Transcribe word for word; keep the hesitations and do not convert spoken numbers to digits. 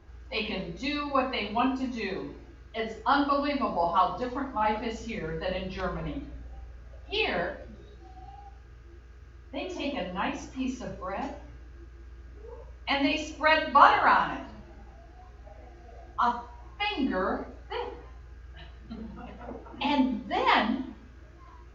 They can do what they want to do. It's unbelievable how different life is here than in Germany. Here, they take a nice piece of bread and they spread butter on it. A finger thick. And then